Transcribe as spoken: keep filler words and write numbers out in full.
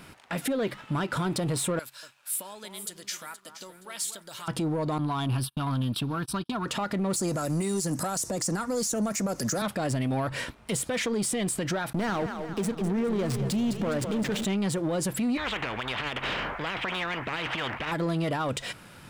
I feel like my content has sort of fallen into the trap that the rest of the hockey world online has fallen into, where it's like, yeah, we're talking mostly about news and prospects and not really so much about the draft guys anymore, especially since the draft now isn't really as deep or as interesting as it was a few years ago when you had Lafreniere and Byfield battling it out.